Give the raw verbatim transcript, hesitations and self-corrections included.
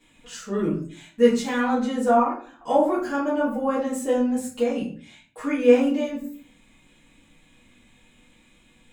truth. The challenges are overcoming avoidance and escape, creative